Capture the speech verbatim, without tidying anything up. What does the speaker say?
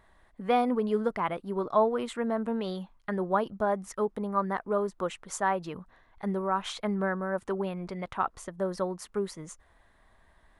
Then, when you look at it, you will always remember me, and the white buds opening on that rose bush beside you, and the rush and murmur of the wind in the tops of those old spruces.